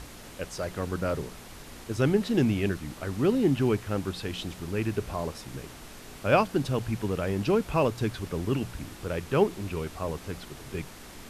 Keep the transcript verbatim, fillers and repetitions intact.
at psych armor dot org. As I mentioned in the interview, I really enjoy conversations related to policymaking. I often tell people that I enjoy politics with a little p, but I don't enjoy politics with a big P.